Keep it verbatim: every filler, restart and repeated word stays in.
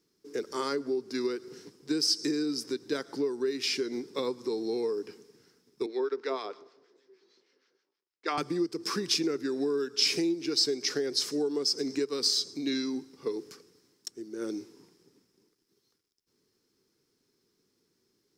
and I will do it. This is the declaration of the Lord, the word of God. God, be with the preaching of your word. Change us and transform us and give us new hope. Amen.